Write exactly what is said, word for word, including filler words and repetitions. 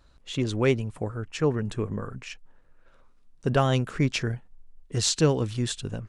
She is waiting for her children to emerge. The dying creature is still of use to them.